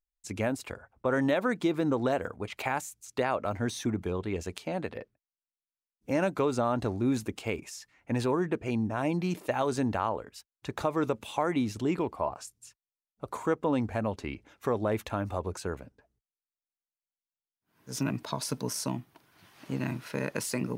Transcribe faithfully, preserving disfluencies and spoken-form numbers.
against her, but are never given the letter, which casts doubt on her suitability as a candidate. Anna goes on to lose the case and is ordered to pay ninety thousand dollars to cover the party's legal costs, a crippling penalty for a lifetime public servant. It's an impossible sum, you know, for a single